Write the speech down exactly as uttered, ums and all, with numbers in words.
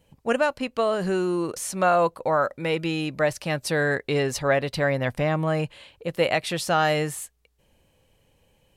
What about people who smoke, or maybe breast cancer is hereditary in their family? If they exercise,